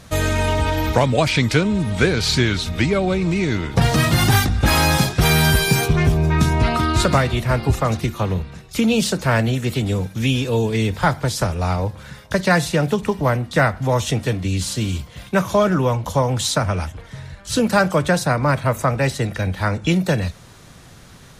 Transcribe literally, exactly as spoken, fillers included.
From Washington, this is V O A News. สบายดีท่านผู้ฟังที่เคารพที่นี่สถานีวิทยุ วี โอ เอ ภาคภาษาลาวกระจายเสียงทุกๆวันจากวอชิงตันดีซีนครหลวงของสหรัฐซึ่งท่านก็จะสามารถรับฟังได้เช่นกันทางอินเทอร์เน็ต